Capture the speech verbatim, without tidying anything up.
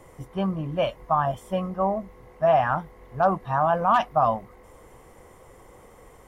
is dimly lit by a single, bare, low-power light bulb.